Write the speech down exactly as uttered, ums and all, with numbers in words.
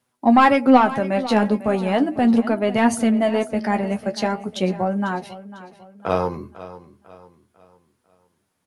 O mare gloată mergea după el, pentru că vedea semnele pe care le făcea cu cei bolnavi. Um,